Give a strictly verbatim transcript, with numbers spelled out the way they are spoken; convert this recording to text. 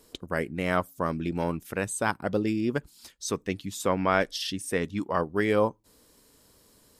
right now from Limon Fresa, I believe. So thank you so much. She said, you are real.